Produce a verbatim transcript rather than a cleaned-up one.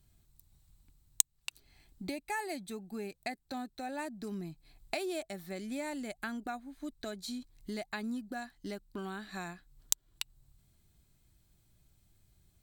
Ɖeka le dzogoe etɔ̃ tɔ la dome eye evelia le aŋgbaƒuƒu tɔ dzi le anyigba le kplɔa xa.